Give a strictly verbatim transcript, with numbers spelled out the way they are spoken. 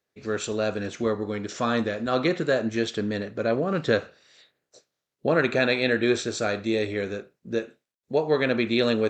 verse eleven is where we're going to find that. And I'll get to that in just a minute, but I wanted to wanted to kind of introduce this idea here that that what we're going to be dealing with